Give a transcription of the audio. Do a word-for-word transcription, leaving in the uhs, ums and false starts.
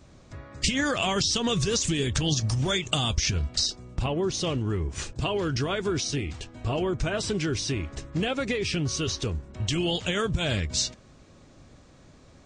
Here are some of this vehicle's great options: power sunroof, power driver's seat, power passenger seat, navigation system, dual airbags,